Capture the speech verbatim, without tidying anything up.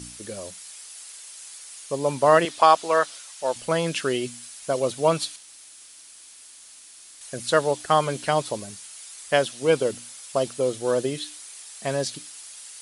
ago. The Lombardy poplar or plane tree that was once and several common councilmen has withered like those worthies and is